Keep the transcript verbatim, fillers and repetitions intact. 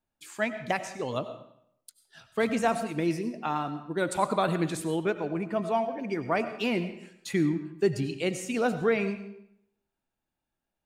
Frank Gaxiola. Frank is absolutely amazing. Um, we're going to talk about him in just a little bit, but when he comes on, we're going to get right into the D N C. Let's bring